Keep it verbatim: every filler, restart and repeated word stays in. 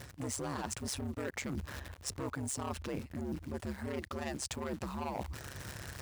This last was from Bertram, spoken softly and with a hurried glance toward the hall.